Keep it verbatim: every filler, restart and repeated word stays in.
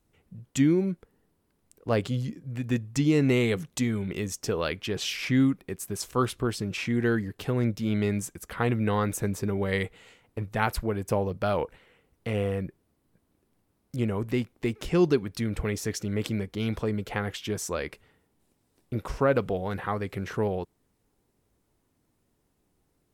Doom, like the, the D N A of Doom is to like just shoot. It's this first person shooter. You're killing demons. It's kind of nonsense in a way. And that's what it's all about. And, you know, they, they killed it with Doom twenty sixteen, making the gameplay mechanics just like incredible in how they control.